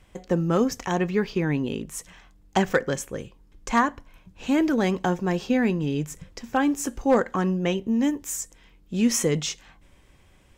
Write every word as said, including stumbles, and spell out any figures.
Get the most out of your hearing aids effortlessly. Tap Handling of my hearing aids to find support on maintenance, usage,